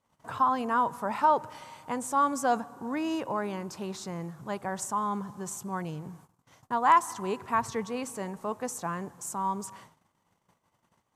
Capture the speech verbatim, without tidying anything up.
calling out for help, and psalms of reorientation, like our psalm this morning. Now, last week, Pastor Jason focused on Psalms